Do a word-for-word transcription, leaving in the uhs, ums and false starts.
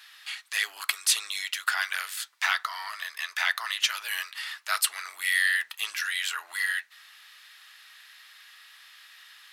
they will continue to kind of pack on and, and pack on each other, and that's when weird injuries or weird